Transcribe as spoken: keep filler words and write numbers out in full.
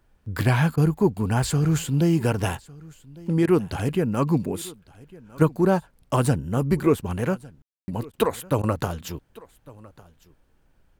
ग्राहकहरूको गुनासोहरू सुन्दै गर्दा मेरो धैर्य नगुमोस् र कुरा अझ नबिग्रोस् भनेर म त्रस्त हुन थाल्छु।